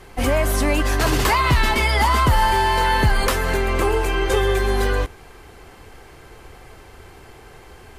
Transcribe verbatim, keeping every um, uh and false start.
History, I'm bad in love. Ooh, ooh.